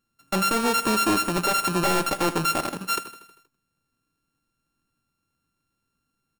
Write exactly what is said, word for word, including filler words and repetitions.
and several species have adapted well to urban settings.